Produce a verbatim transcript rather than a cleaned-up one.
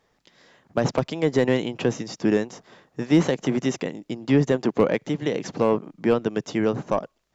By sparking a genuine interest in students, these activities can induce them to proactively explore beyond the material taught.